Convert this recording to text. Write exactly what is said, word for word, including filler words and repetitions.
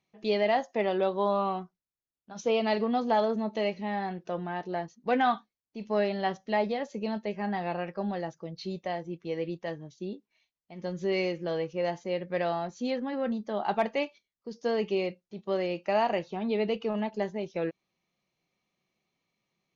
piedras, pero luego, no sé, en algunos lados no te dejan tomarlas. Bueno, tipo en las playas, sé que no te dejan agarrar como las conchitas y piedritas así. Entonces lo dejé de hacer, pero sí es muy bonito. Aparte, justo de que tipo de cada región, llevé de que una clase de geología